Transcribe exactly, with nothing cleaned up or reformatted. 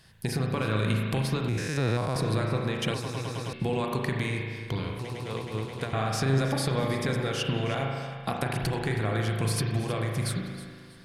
Nechcem to povedať, ale ich posledný zápas v základnej časti bolo ako keby tá sedemzápasová víťazná šnúra a takýto hokej hrali, že proste búrali tých súdov.